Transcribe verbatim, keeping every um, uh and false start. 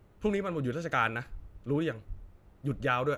พรุ่งนี้มันหมดหยุดราชการนะรู้ยังหยุดยาวด้วย